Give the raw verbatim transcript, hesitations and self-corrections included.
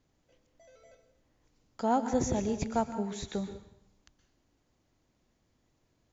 как засолить капусту